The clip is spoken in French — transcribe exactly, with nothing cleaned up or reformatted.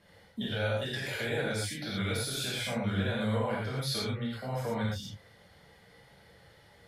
Il a été créé à la suite de l'association de Leanor et Thomson Micro-Informatique.